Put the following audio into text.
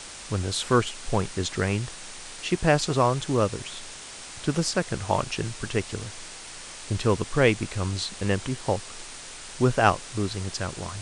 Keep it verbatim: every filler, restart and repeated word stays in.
When this first point is drained, she passes on to others, to the second haunch in particular, until the prey becomes an empty hulk without losing its outline.